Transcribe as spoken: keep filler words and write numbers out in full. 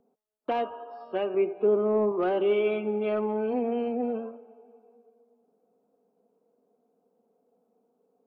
तत्सवितुर्वरेण्यम्